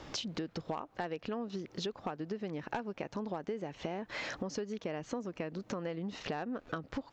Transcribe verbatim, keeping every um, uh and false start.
études de droit, avec l'envie, je crois, de devenir avocate en droit des affaires. On se dit qu'elle a sans aucun doute en elle une flamme, un pourquoi